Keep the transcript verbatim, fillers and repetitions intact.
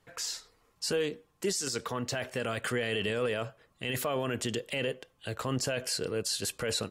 So this is a contact that I created earlier, and if I wanted to edit a contact, so let's just press on